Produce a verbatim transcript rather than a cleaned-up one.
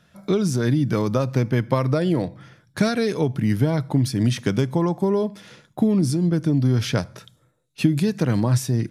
Îl zări deodată pe Pardaion, care o privea cum se mișcă de colo-colo cu un zâmbet înduioșat. Huguet rămase